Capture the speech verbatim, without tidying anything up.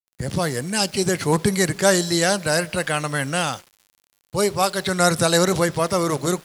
எப்பா என்ன ஆச்சு, இதை ஷூட்டிங் இருக்கா இல்லையா டைரக்டரை காணமேன்னா போய் பார்க்க சொன்னார் தலைவர். போய் பார்த்தா ஒரு ஒரு